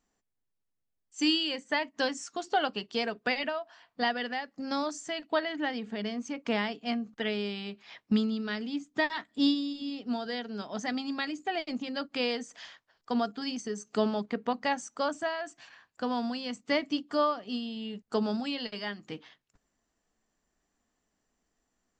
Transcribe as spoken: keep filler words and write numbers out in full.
Sí, exacto, es justo lo que quiero, pero la verdad no sé cuál es la diferencia que hay entre minimalista y moderno. O sea, minimalista le entiendo que es, como tú dices, como que pocas cosas, como muy estético y como muy elegante.